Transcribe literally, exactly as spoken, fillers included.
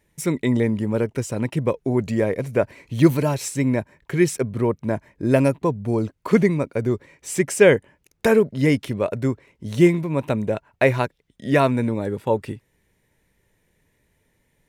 ꯑꯃꯁꯨꯡ ꯏꯪꯂꯦꯟꯒꯤ ꯃꯔꯛꯇ ꯁꯥꯟꯅꯈꯤꯕ ꯑꯣ. ꯗꯤ. ꯑꯥꯏ. ꯑꯗꯨꯗ ꯌꯨꯕꯔꯥꯖ ꯁꯤꯡꯅ ꯀ꯭ꯔꯤꯁ ꯕ꯭ꯔꯣꯗꯅ ꯂꯪꯉꯛꯄ ꯕꯣꯜ ꯈꯨꯗꯤꯡꯃꯛ ꯑꯗꯨ ꯁꯤꯛꯁꯔ ꯇꯔꯨꯛ ꯌꯩꯈꯤꯕ ꯑꯗꯨ ꯌꯦꯡꯕ ꯃꯇꯝꯗ ꯑꯩꯍꯥꯛ ꯌꯥꯝꯅ ꯅꯨꯡꯉꯥꯏꯕ ꯐꯥꯎꯈꯤ ꯫